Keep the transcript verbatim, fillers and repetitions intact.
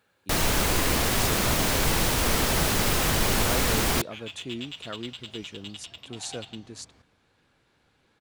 The other two carry provisions to a certain distance.